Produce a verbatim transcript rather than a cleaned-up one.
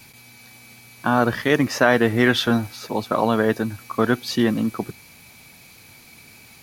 Aan regeringszijde heersen, zoals wij allen weten, corruptie en incompetitie.